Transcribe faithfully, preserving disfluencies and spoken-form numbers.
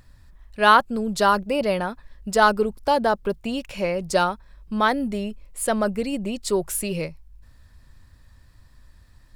ਰਾਤ ਨੂੰ ਜਾਗਦੇ ਰਹਿਣਾ ਜਾਗਰੂਕਤਾ ਦਾ ਪ੍ਰਤੀਕ ਹੈ ਜਾਂ ਮਨ ਦੀ ਸਮੱਗਰੀ ਦੀ ਚੌਕਸੀ ਹੈ।